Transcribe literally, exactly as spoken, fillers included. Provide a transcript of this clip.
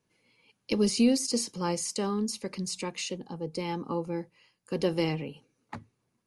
It was used to supply stones for construction of a dam over Godavari.